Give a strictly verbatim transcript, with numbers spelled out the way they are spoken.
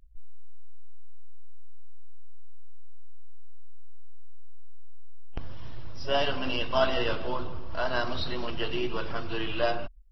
سائل من إيطاليا يقول: أنا مسلم جديد والحمد لله.